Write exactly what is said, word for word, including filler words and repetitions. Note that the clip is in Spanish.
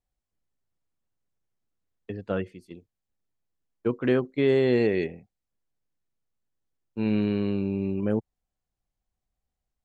Ese está difícil. Yo creo que mm, me